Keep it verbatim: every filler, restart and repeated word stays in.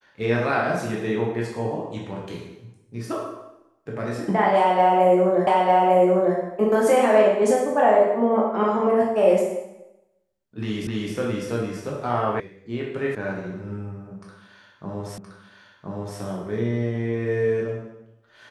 eh, raras y yo te digo qué escojo y por qué. ¿Listo? ¿Te parece? Dale, dale, dale de una, dale, dale de una. Entonces, a ver, empieza tú para ver cómo más o menos qué es. Listo, listo, listo. A ver, ¿qué prefieres? Mm, Vamos, vamos a ver.